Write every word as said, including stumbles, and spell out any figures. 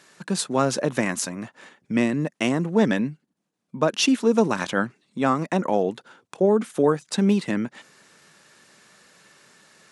Focus was advancing, men and women, but chiefly the latter, young and old, poured forth to meet him